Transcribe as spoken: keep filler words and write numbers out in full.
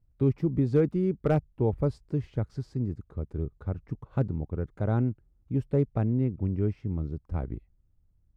تُہۍ چھِو بِذٲتی پرٛٮ۪تھ تحفس تہٕ شخصہٕ سٕنٛدِ خٲطرٕ خرچُک حد مُقرر کران یُس تۄہہِ پننہِ گُنجٲیشہِ منٛز تھاوِ۔